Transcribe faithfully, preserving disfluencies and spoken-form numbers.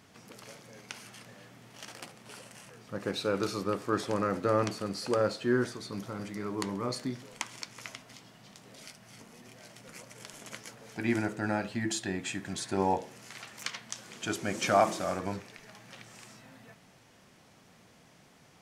Like I said, this is the first one I've done since last year, so sometimes you get a little rusty. But even if they're not huge steaks, you can still just make chops out of them.